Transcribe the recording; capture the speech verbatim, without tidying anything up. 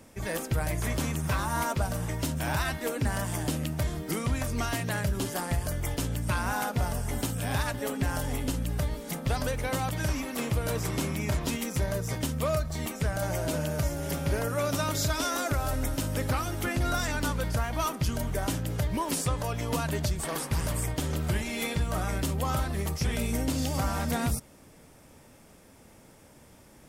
Jesus Christ, it is Abba, Adonai, who is mine and whose I am. Abba, Adonai, the maker of the universe, he is Jesus. Oh Jesus, the Rose of Sharon, the conquering lion of the tribe of Judah. Most of all, you are the chief of staff. Three in one, one in three. Father,